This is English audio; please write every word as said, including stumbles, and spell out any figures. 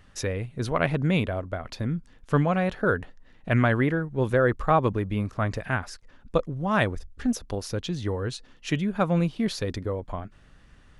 say is what I had made out about him from what I had heard, and my reader will very probably be inclined to ask, but why, with principles such as yours, should you have only hearsay to go upon?